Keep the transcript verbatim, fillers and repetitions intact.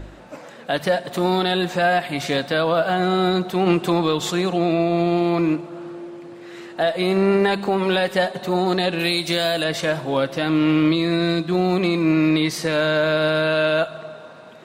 أتأتون الفاحشة وأنتم تبصرون أئنكم لتأتون الرجال شهوة من دون النساء